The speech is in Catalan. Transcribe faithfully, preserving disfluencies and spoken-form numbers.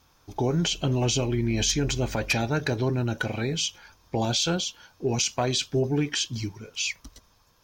Balcons en les alineacions de fatxada que donen a carrers, places o espais públics lliures.